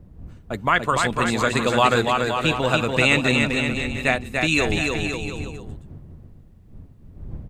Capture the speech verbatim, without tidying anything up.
Like my like personal my opinion is I think a lot of, a lot of people have abandoned that field.